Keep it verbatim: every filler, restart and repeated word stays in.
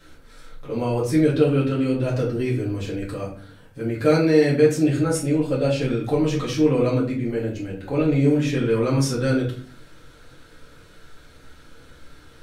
כלומר, רוצים יותר ויותר להיות data driven, מה שנקרא. ומכאן בעצם נכנס ניהול חדש של כל מה שקשור לעולם ה-די בי Management. כל הניהול של עולם השדה